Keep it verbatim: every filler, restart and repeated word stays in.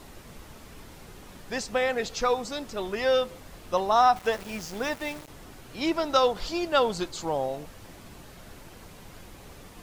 This man has chosen to live the life that he's living, even though he knows it's wrong.